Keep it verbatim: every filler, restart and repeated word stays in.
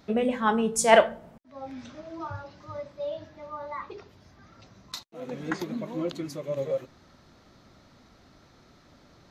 MLA హామీ ఇచ్చారు.